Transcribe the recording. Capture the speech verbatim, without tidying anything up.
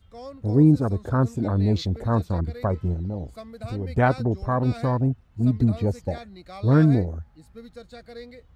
Marines are the constant our nation counts on to fight the unknown. Through adaptable problem solving, we do just that. Learn more